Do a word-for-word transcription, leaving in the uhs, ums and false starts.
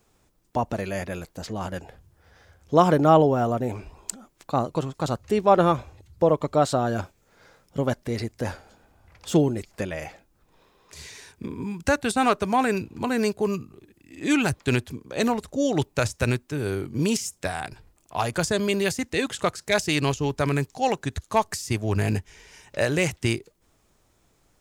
paperilehdelle tässä Lahden, Lahden alueella, niin kasattiin vanha porukka kasaa ja ruvettiin sitten suunnittelee. Täytyy sanoa, että mä olin, mä olin niin kuin yllättynyt. En ollut kuullut tästä nyt mistään aikaisemmin. Ja sitten yksi, kaksi käsiin osuu tämmöinen kolmekymmentäkaksi-sivuinen lehti